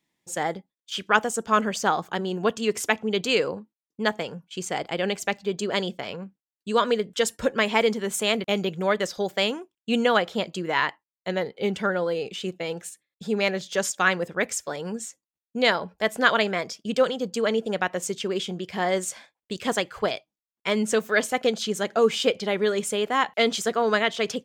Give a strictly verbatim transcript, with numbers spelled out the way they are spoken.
said. She brought this upon herself. I mean, what do you expect me to do? Nothing, she said. I don't expect you to do anything. You want me to just put my head into the sand and ignore this whole thing? You know I can't do that. And then internally, she thinks, he managed just fine with Rick's flings. No, that's not what I meant. You don't need to do anything about the situation because, because I quit. And so for a second, she's like, oh shit, did I really say that? And she's like, oh my God, should I take